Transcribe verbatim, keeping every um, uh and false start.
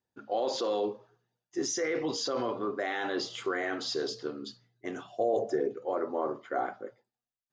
also disabled some of Havana's tram systems and halted automotive traffic.